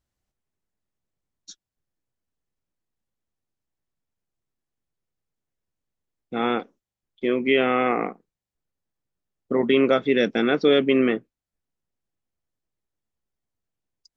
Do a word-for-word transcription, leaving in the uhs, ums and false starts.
हाँ, क्योंकि हाँ, प्रोटीन काफी रहता है ना सोयाबीन में।